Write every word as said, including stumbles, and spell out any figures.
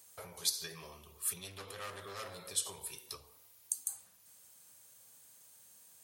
conquista del mondo, finendo però regolarmente sconfitto.